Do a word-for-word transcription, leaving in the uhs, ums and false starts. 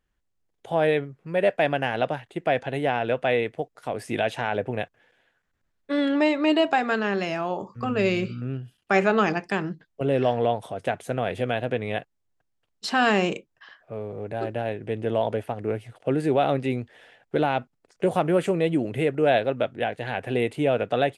พลอยไม่ได้ไปมานานแล้วป่ะที่ไปพัทยาแล้วไปพวกเขาศรีราชาอะไรพวกเนี้ยอืมไม่ไม่ได้ไปมานานแล้วอืก็เลยมไปซะหน่อยละกันก็เลยลองลองขอจัดซะหน่อยใช่ไหมถ้าเป็นอย่างเงี้ย ใช่เออได้ได้เบนจะลองเอาไปฟังดูนะเพราะรู้สึกว่าเอาจริงเวลาด้วยความที่ว่าช่วงนี้อยู่กรุงเทพด้วยก็แบบอยากจะหาทะเลเที่ยวแต่ตอนแรก